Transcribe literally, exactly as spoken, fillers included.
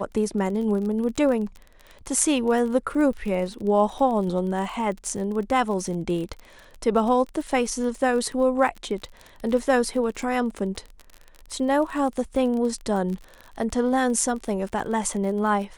what these men and women were doing, to see whether the croupiers wore horns on their heads and were devils indeed, to behold the faces of those who were wretched and of those who were triumphant, to know how the thing was done, and to learn something of that lesson in life.